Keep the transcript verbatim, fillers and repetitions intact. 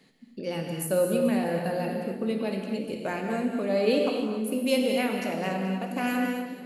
Đi làm thì sớm nhưng mà toàn làm những thứ không liên quan đến kinh nghiệm kế toán thôi. Hồi đấy học sinh viên thế nào mà chả làm part time.